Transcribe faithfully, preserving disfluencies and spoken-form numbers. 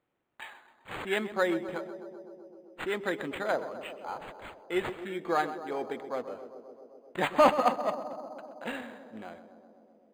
Siempre, Siempre Contreras asks, is Hugh Grant your big brother? No.